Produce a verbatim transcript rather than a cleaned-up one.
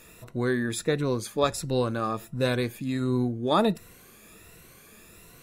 where your schedule is flexible enough that if you wanted